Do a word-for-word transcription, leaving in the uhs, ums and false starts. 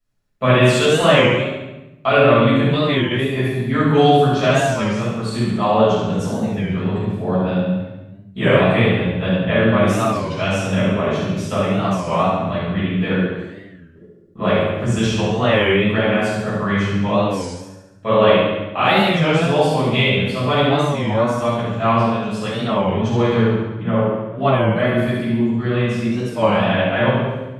But it's just like, I don't know, you can look at if if your goal for chess is, like, some pursuit of knowledge and that's the only thing you're looking for, then, you know, okay, then then everybody sucks with chess and everybody should be studying HubSpot and, like, reading their, like, positional play, grandmaster preparation books. But, like, I think chess is also a game. If somebody wants to be one stuck in a thousand and just, like, you know, enjoy their, you know, one in every fifty move brilliancy, that's fine. I I don't